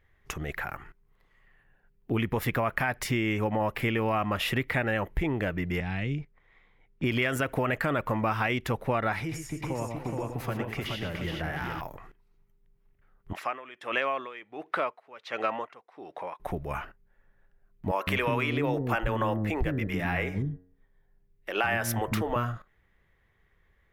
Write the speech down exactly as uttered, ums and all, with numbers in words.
tumika. Ulipofika wakati wa mawakili wa mashirika yanayopinga B B I, ilianza kuonekana kwamba haitokuwa rahisi kwa wakubwa kufanikisha ajenda yao. Mfano ulitolewa ulioibuka kuwa changamoto kuu kwa wakubwa. Mawakili wawili wa upande unaopinga B B I, Elias Mutuma